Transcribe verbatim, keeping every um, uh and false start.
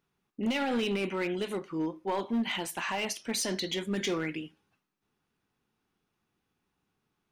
Narrowly neighbouring Liverpool, Walton has the highest percentage of majority.